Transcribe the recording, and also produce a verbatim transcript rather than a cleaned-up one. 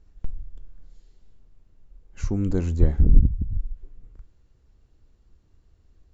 шум дождя